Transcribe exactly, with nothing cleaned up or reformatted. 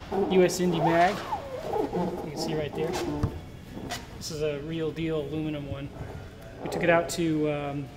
U S Indy mag. You can see right there. This is a real deal aluminum one. We took it out to um,